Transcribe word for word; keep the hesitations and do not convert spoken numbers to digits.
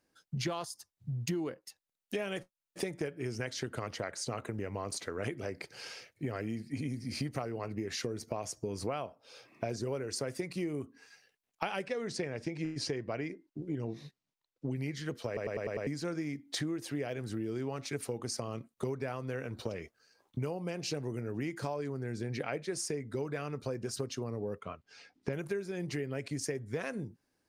Just do it. Yeah, and I think that his next year contract's not going to be a monster, right? Like, you know, he, he, he probably wanted to be as short as possible as well as Yoder. So I think you, I, I get what you're saying. I think you say, buddy, you know, we need you to play. These are the two or three items we really want you to focus on. Go down there and play. No mention of we're going to recall you when there's injury. I just say go down and play. This is what you want to work on. Then if there's an injury, and like you say, then